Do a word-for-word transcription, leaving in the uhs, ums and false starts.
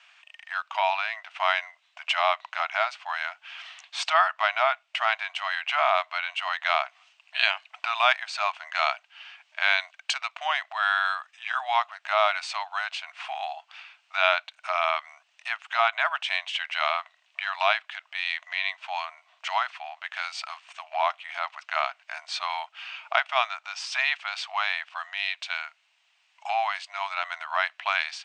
you're calling to find the job God has for you, start by not trying to enjoy your job, but enjoy God. Yeah. Delight yourself in God. And to the point where your walk with God is so rich and full that um, if God never changed your job, your life could be meaningful and joyful because of the walk you have with God. And so I found that the safest way for me to always know that I'm in the right place